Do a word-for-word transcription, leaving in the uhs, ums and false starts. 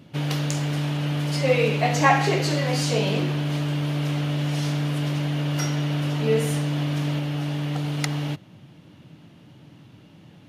To attach it to the machine, use